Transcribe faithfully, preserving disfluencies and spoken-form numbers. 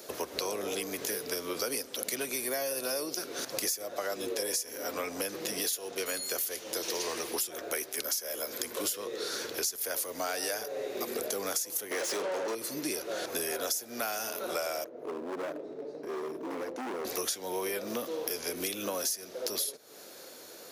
por todo el límite de endeudamiento. ¿Qué es lo que es grave de la deuda? Que se va pagando intereses anualmente y eso obviamente afecta a todos los recursos que el país tiene hacia adelante. Incluso el C F A fue más allá a plantear una cifra que ha sido un poco difundida. De no hacer nada, la deuda eh, negativa del próximo gobierno es de mil novecientos